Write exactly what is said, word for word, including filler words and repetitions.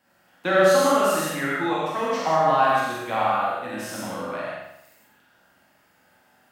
There are some of us in here who approach our lives with God in a similar way.